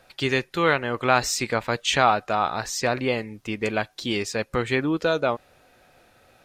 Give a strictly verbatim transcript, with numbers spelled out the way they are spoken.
L'architettura neoclassica facciata a salienti della chiesa è preceduta da